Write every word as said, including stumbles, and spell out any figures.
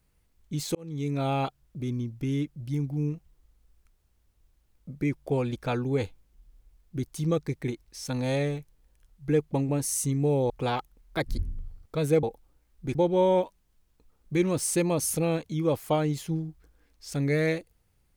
Ison nyenga beni be biengu be ko lika lue be tima kekle sangae blek bang-bang simo kla kaki kazebo be bobo benua sema sran iwa fa isu sangae